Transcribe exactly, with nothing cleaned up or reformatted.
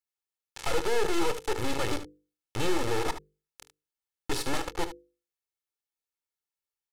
अर्घो देवस्य धीमहि धियो यो नः। इस मत को